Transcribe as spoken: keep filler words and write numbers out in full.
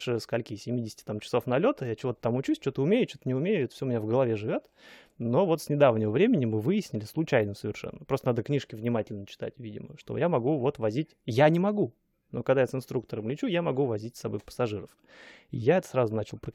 скольки, семидесяти там часов налета, я чего-то там учусь, что-то умею, что-то не умею, это все у меня в голове живет. Но вот с недавнего времени мы выяснили, случайно совершенно, просто надо книжки внимательно читать, видимо, что я могу вот возить, я не могу, но когда я с инструктором лечу, я могу возить с собой пассажиров. И я это сразу начал